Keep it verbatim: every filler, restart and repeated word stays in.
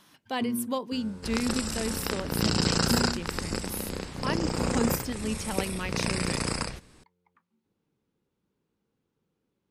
but it's what we do with those thoughts that makes a difference. I'm constantly telling my children,